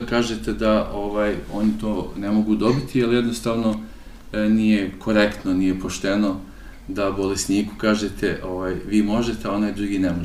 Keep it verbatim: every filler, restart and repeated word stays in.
Kažete da ovaj, oni to ne mogu dobiti, ali jednostavno e, nije korektno, nije pošteno da bolesniku kažete ovaj, vi možete, a onaj drugi ne može.